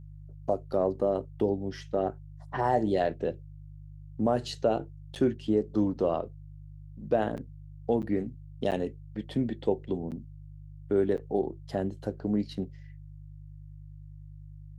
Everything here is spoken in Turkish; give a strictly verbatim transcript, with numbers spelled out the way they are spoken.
Bakkalda, dolmuşta, her yerde. Maçta Türkiye durdu abi. Ben o gün yani bütün bir toplumun böyle o kendi takımı için